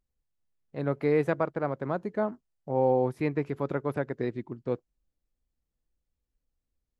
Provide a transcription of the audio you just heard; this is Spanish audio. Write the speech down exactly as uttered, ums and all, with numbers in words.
en lo que es esa parte de la matemática o sientes que fue otra cosa que te dificultó?